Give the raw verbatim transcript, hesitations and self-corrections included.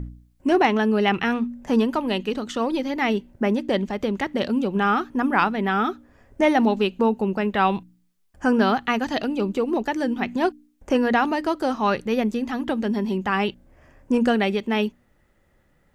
Nếu bạn là người làm ăn, thì những công nghệ kỹ thuật số như thế này, bạn nhất định phải tìm cách để ứng dụng nó, nắm rõ về nó. Đây là một việc vô cùng quan trọng. Hơn nữa, ai có thể ứng dụng chúng một cách linh hoạt nhất, thì người đó mới có cơ hội để giành chiến thắng trong tình hình hiện tại. Nhưng cơn đại dịch này